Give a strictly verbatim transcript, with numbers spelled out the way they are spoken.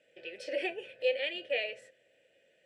do today. In any case,